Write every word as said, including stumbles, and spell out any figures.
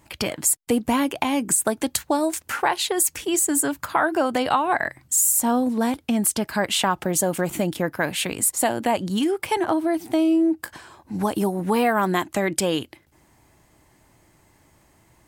They bag eggs like the twelve precious pieces of cargo they are. So let Instacart shoppers overthink your groceries so that you can overthink what you'll wear on that third date.